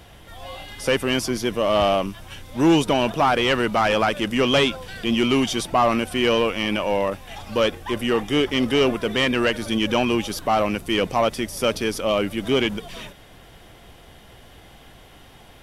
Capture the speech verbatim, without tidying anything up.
Say, for instance, if um, rules don't apply to everybody, like if you're late, then you lose your spot on the field, and or but if you're good in good with the band directors, then you don't lose your spot on the field. Politics such as uh, if you're good at